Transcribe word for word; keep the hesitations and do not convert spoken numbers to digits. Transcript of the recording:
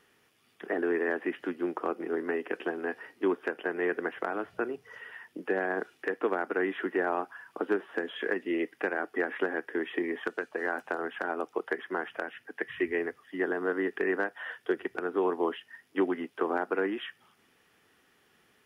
előrejelzést tudjunk adni, hogy melyiket lenne, gyógyszert lenne érdemes választani, de, de továbbra is ugye a, az összes egyéb terápiás lehetőség és a beteg általános állapota és más társbetegségeinek a figyelembevételével tulajdonképpen az orvos gyógyít továbbra is,